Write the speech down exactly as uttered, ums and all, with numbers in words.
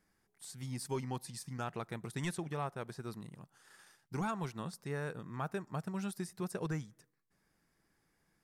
svý, svojí mocí, svým nátlakem, prostě něco uděláte, aby se to změnilo. Druhá možnost je, máte, máte možnost ty situace odejít.